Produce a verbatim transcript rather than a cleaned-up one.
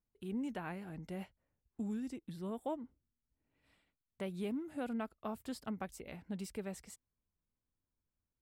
inde i dig og endda ude i det ydre rum. Derhjemme hører du nok oftest om bakterier, når de skal vaskes.